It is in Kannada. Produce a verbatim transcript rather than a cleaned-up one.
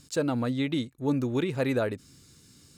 ಹುಚ್ಚನ ಮೈಯಿಡೀ ಒಂದು ಉರಿ ಹರಿದಾಡಿತು.